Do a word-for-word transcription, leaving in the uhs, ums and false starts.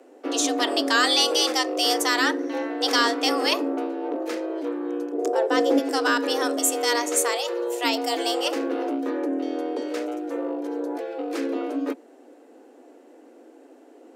Tissue पर निकाल लेंगे इनका तेल सारा निकालते हुए, और बाकी के कबाब भी हम इसी तरह से सारे फ्राई कर लेंगे।